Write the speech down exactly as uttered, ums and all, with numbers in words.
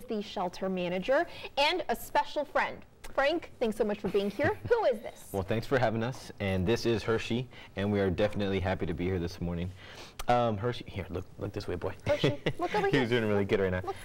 the shelter manager and a special friend. Frank, thanks so much for being here. Who is this? Well, thanks for having us. And this is Hershey, and we are definitely happy to be here this morning. Um, Hershey, here, look, look this way, boy. Hershey, look over here. He's doing really good right now. Look